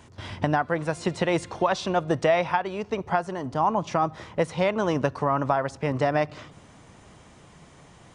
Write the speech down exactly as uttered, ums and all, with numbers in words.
And that brings us to today's question of the day. How do you think President Donald Trump is handling the coronavirus pandemic?